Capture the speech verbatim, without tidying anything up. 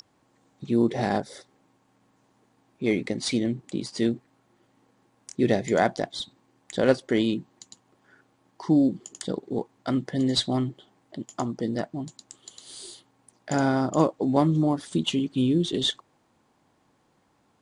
you would have, here you can see them, these two, you'd have your app tabs. So that's pretty cool. So we'll unpin this one and unpin that one. Uh, oh, one more feature you can use is